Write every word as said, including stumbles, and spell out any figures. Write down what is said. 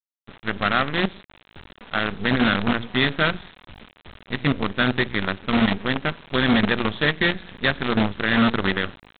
reparables, venden algunas piezas, es importante que las tomen en cuenta. Pueden vender los ejes, ya se los mostraré en otro video.